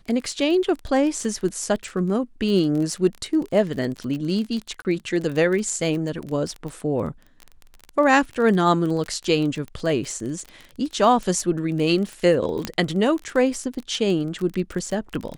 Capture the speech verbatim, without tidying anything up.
An exchange of places with such remote beings would too evidently leave each creature the very same that it was before. For after a nominal exchange of places, each office would remain filled, and no trace of a change would be perceptible.